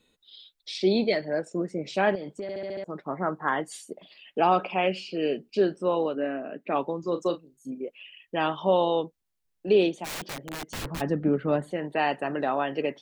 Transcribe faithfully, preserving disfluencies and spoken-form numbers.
十一点才能苏醒，十二点接从床上爬起，然后开始制作我的找工作作品集，然后列一下一整天的计划。就比如说现在咱们聊完这个